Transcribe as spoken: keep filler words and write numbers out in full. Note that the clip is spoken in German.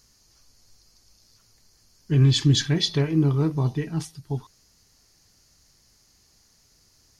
Wenn ich mich recht erinnere, war die erste Programm